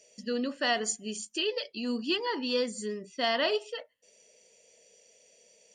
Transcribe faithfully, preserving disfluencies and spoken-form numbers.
Asdu n ufares di stil yugi ad yazen tarrayt